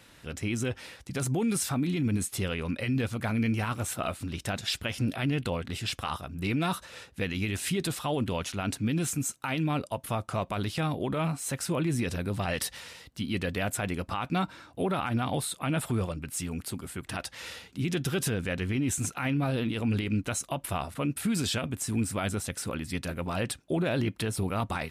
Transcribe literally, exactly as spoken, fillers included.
Ihre These, die das Bundesfamilienministerium Ende vergangenen Jahres veröffentlicht hat, sprechen eine deutliche Sprache. Demnach werde jede vierte Frau in Deutschland mindestens einmal Opfer körperlicher oder sexualisierter Gewalt, die ihr der derzeitige Partner oder einer aus einer früheren Beziehung zugefügt hat. Jede dritte werde wenigstens einmal in ihrem Leben das Opfer von physischer bzw. sexualisierter Gewalt oder erlebte sogar beides.